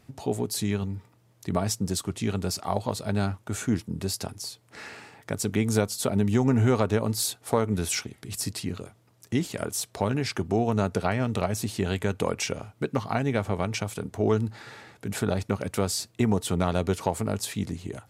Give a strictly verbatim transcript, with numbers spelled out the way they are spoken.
provozieren. Die meisten diskutieren das auch aus einer gefühlten Distanz. Ganz im Gegensatz zu einem jungen Hörer, der uns Folgendes schrieb, ich zitiere: Ich als polnisch geborener dreiunddreißigjähriger Deutscher mit noch einiger Verwandtschaft in Polen bin vielleicht noch etwas emotionaler betroffen als viele hier.